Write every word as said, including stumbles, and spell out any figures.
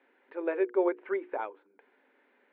to let it go at three thousand.